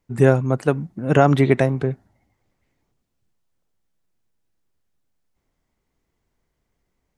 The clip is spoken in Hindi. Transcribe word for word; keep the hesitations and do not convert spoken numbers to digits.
अयोध्या मतलब राम जी के टाइम पे।